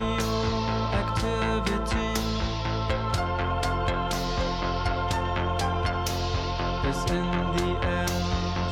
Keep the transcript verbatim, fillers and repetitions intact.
Activity. Is in the air.